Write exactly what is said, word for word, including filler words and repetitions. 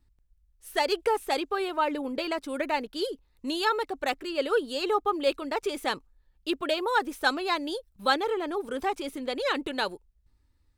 సరిగ్గా సరిపోయేవాళ్ళు ఉండేలా చూడడానికి నియామక ప్రక్రియలో ఏ లోపం లేకుండా చేసాం, ఇప్పుడేమో అది సమయాన్ని, వనరులను వృధా చేసిందని అంటున్నావు.